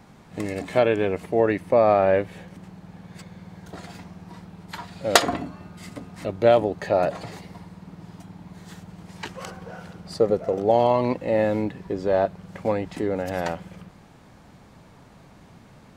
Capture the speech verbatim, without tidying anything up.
I'm going to cut it at a forty-five, uh, a bevel cut, so that the long end is at twenty-two and a half.